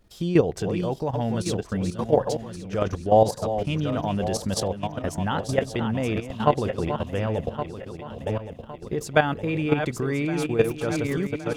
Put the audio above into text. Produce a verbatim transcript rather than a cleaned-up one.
appeal to the Oklahoma Supreme Court. Judge Wall's opinion on the dismissal has not yet been made publicly available. It's about eighty-eight degrees with just a few